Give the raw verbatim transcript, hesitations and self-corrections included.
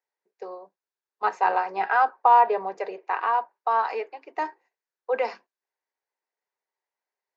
Gitu. Masalahnya apa, dia mau cerita apa, akhirnya kita udah